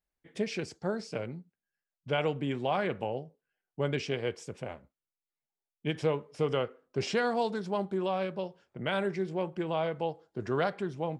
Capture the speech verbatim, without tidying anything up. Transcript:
fictitious person that'll be liable when the shit hits the fan. It, so so the, the shareholders won't be liable, the managers won't be liable, the directors won't